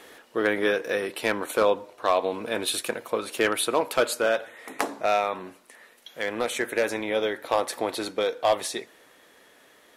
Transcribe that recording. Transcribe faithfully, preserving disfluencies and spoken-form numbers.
we're going to get a camera failed problem, and it's just going to close the camera. So don't touch that. Um, I'm not sure if it has any other consequences, but obviously